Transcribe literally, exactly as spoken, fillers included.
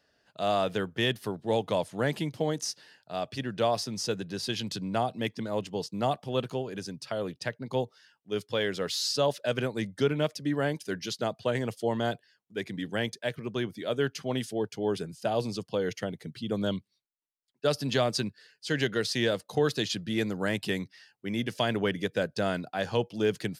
uh, their bid for World Golf Ranking points. Uh, Peter Dawson said the decision to not make them eligible is not political. It is entirely technical. Live players are self-evidently good enough to be ranked. They're just not playing in a format where they can be ranked equitably with the other twenty-four tours and thousands of players trying to compete on them. Dustin Johnson, Sergio Garcia, of course they should be in the ranking. We need to find a way to get that done. I hope Liv can